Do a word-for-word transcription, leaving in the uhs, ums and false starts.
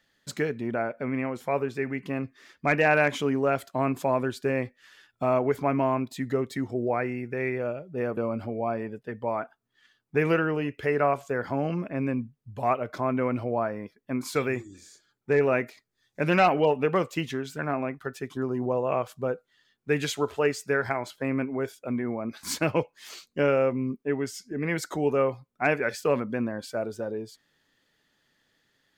It's good, dude. I, I mean, it was Father's Day weekend. My dad actually left on Father's Day uh, with my mom to go to Hawaii. They uh, they have a condo in Hawaii that they bought. They literally paid off their home and then bought a condo in Hawaii. And so they Jeez. they like, and they're not well. They're both teachers. They're not like particularly well off, but they just replaced their house payment with a new one. So um, it was. I mean, it was cool though. I I still haven't been there, as sad as that is.